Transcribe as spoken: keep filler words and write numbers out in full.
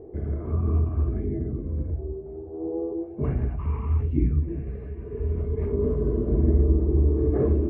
Where are you?